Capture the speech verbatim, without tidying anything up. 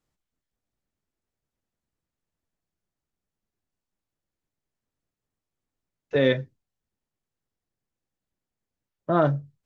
Sì. Ah.